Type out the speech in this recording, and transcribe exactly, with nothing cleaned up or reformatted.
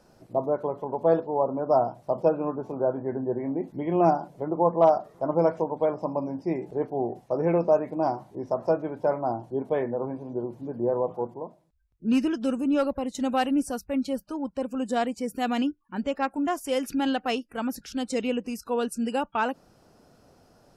డెబ్బై ఒక్క లక్షల రూపాయలకు వారి మీద సబ్సిడీ నోటీసులు జారీ చేయడం జరిగింది. మిగిలిన రెండు కోట్ల ఎనభై లక్షల రూపాయలకు సంబంధించి రేపు పదిహేడవ తారీఖున ఈ సబ్సిడీ విచారణ వీరిపై నిర్వహించడం జరుగుతుంది డిఆర్ఆర్ కోర్టులో. నిధులు దుర్వినియోగపరిచిన వారిని సస్పెండ్ చేస్తూ ఉత్తర్వులు జారీ చేశామని, అంతేకాకుండా సేల్స్ మెన్లపై క్రమశిక్షణ చర్యలు తీసుకోవాల్సిందిగా పాలక